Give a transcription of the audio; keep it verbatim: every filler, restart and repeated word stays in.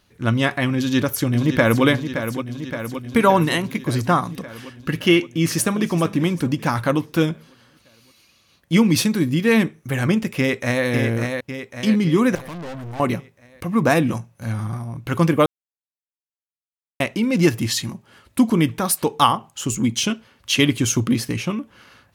la mia è un'esagerazione, un'iperbole, un'iperbole, un'iperbole, però neanche così tanto, perché il sistema di combattimento di Kakarot, io mi sento di dire veramente che è, è, è il migliore da quando ho memoria, proprio bello, uh, per quanto riguarda è immediatissimo. Tu con il tasto A su Switch, cerchio su PlayStation,